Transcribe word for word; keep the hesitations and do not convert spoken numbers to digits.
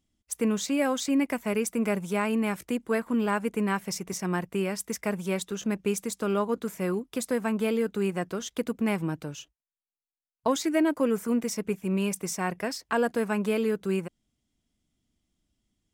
Στην ουσία, όσοι είναι καθαροί στην καρδιά είναι αυτοί που έχουν λάβει την άφεση της αμαρτίας στις καρδιές τους με πίστη στο Λόγο του Θεού και στο Ευαγγέλιο του Ύδατος και του Πνεύματος. Όσοι δεν ακολουθούν τις επιθυμίες της σάρκας, αλλά το Ευαγγέλιο του Ύδατος